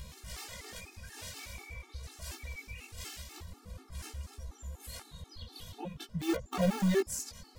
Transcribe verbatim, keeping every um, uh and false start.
Und wir kommen jetzt